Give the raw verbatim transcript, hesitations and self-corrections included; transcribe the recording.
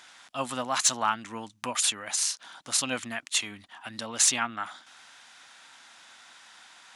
Over the latter land ruled Butirus, the son of Neptune, and Delysiana.